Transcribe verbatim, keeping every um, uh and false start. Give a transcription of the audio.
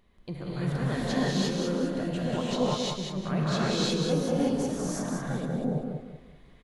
In her lifetime, she ruled Dutch Dutch right. She